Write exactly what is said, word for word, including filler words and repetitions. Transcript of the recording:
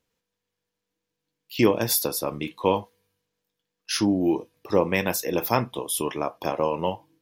Kio estas, amiko? Ĉu promenas elefanto sur la perono?